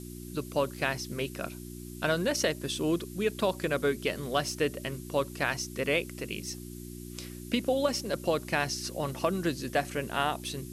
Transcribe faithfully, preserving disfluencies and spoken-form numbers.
the podcast maker. And on this episode, we're talking about getting listed in podcast directories. People listen to podcasts on hundreds of different apps and